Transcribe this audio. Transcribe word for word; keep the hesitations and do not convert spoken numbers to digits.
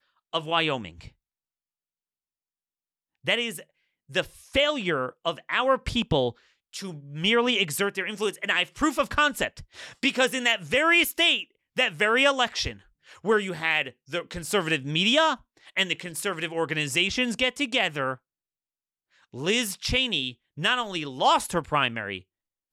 of Wyoming. That is the failure of our people to merely exert their influence. And I have proof of concept, because in that very state, that very election, where you had the conservative media and the conservative organizations get together, Liz Cheney not only lost her primary,